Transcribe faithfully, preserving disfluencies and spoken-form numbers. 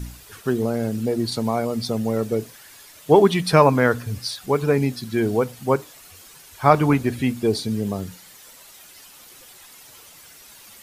free land, maybe some island somewhere. But what would you tell Americans? What do they need to do? What, what, how do we defeat this in your mind?